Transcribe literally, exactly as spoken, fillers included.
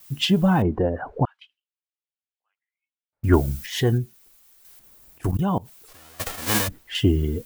之外的话题，永生，主要讨论的是